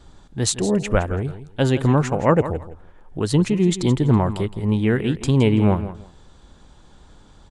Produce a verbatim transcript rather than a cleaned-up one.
The storage battery, as a commercial article, was introduced into the market in the year eighteen eighty-one.